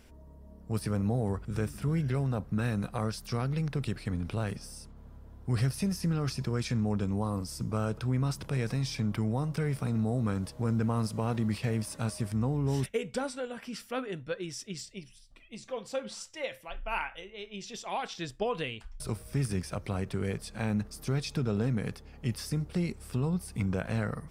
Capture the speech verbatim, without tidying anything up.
What's even more, the three grown-up men are struggling to keep him in place. We have seen similar situation more than once, but we must pay attention to one terrifying moment when the man's body behaves as if no laws... It does look like he's floating, but he's he's he's, he's gone so stiff like that. It, it, he's just arched his body. ...of physics apply to it, and stretched to the limit, it simply floats in the air.